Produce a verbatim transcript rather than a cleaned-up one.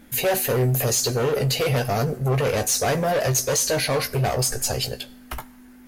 Fair Film Festival in Teheran wurde er zweimal als bester Schauspieler ausgezeichnet.